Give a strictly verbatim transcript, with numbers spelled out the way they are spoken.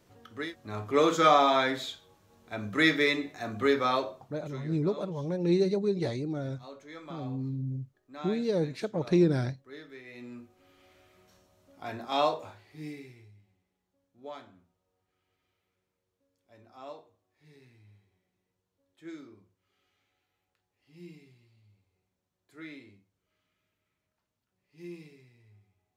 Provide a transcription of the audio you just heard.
Breathe. Now close your eyes and breathe in and breathe out. Đấy, anh nhiều lúc anh vẫn đang đi cho giáo viên dạy mà um, cuối uh, sắp vào thi này. Breathe in and out. One and out. Two. Three.